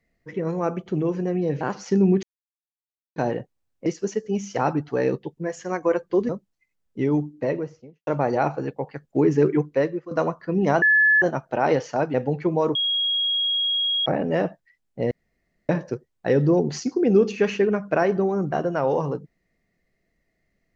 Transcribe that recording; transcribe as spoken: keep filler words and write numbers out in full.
criando um hábito novo na minha vida. Tá sendo muito, cara. E se você tem esse hábito, é, eu tô começando agora todo dia. Eu pego assim, trabalhar, fazer qualquer coisa, eu, eu pego e vou dar uma caminhada na praia, sabe? É bom que eu moro na praia, né? É, perto. Aí eu dou cinco minutos, já chego na praia e dou uma andada na orla.